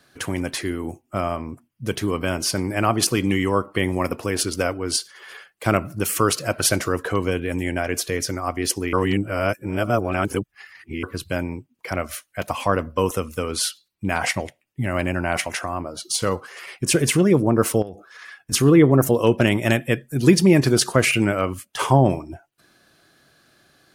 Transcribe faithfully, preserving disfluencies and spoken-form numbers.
between the two, um, the two events. And, and obviously New York being one of the places that was kind of the first epicenter of COVID in the United States. And obviously, uh, has been kind of at the heart of both of those national, you know, and international traumas. So it's, it's really a wonderful, it's really a wonderful opening. And it, it, it leads me into this question of tone.